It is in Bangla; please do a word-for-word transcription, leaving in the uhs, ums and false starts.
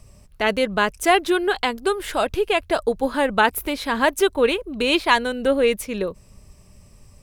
তাদের বাচ্চার জন্য একদম সঠিক একটা উপহার বাছতে সাহায্য করে বেশ আনন্দ হয়েছিল।